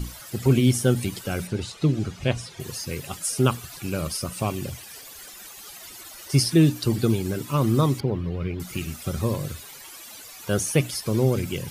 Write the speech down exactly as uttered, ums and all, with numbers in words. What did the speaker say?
och polisen fick därför stor press på sig att snabbt lösa fallet. Till slut tog de in en annan tonåring till förhör. Den sextonårige